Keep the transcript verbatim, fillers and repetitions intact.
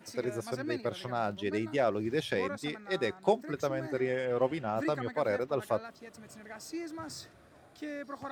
Sì, eh, ma se caratterizzazione dei meglio personaggi e dei Wenn dialoghi decenti ed è completamente ri- rovinata, a mio parere, dal fatto.